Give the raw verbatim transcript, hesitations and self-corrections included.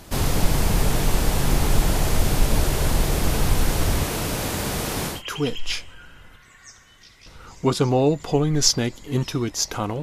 Twitch. Was a mole pulling the snake into its tunnel?